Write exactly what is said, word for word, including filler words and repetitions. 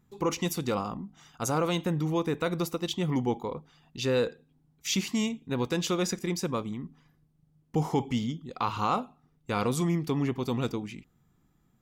proč něco dělám a zároveň ten důvod je tak dostatečně hluboko, že všichni, nebo ten člověk, se kterým se bavím, pochopí, aha, já rozumím tomu, že po tomhle touží.